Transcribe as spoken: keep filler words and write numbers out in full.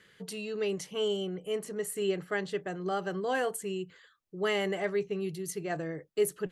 do you maintain intimacy and friendship and love and loyalty when everything you do together is put